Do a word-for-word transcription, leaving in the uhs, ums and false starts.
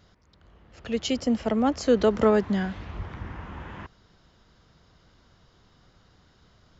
включить информацию доброго дня